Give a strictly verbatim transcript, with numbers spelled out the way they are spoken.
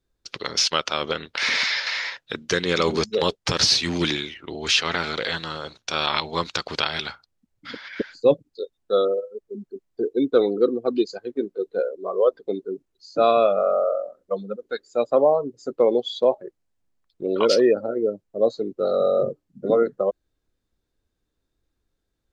سمعت تعبان. الدنيا لو بالظبط. بتمطر سيول والشوارع غرقانة، انت عوامتك وتعالى. بالظبط. انت كنت بت- انت من غير ما حد يصحيك، انت ت- مع الوقت كنت الساعة، لو مدرستك الساعة سبعة انت ستة ونص صاحي من غير حصل. أي حاجة. خلاص انت دماغك